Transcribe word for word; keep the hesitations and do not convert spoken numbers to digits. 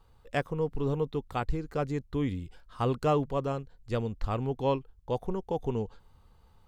এখনও প্রধানত কাঠের কাজের তৈরি হাল্কা উপাদান যেমন থার্মোকল, কখনও কখনও